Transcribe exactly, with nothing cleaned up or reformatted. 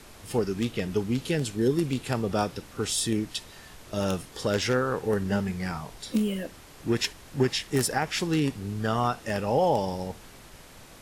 for the weekend. The weekends really become about the pursuit of pleasure or numbing out. Yeah. Which which is actually not at all